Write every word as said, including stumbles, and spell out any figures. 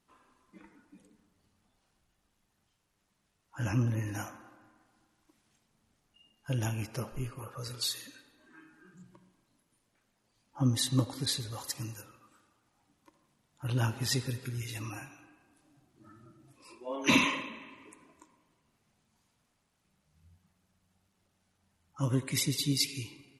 अल्हम्दुलिल्लाह, अल्लाह की तौफीक और फजल से हम इस मुख्तसर वक्त के अंदर अल्लाह के जिक्र के लिए जमा है। अगर किसी चीज़ की